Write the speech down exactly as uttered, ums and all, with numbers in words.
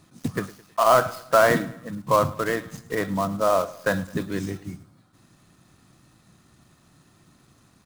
His art style incorporates a manga sensibility.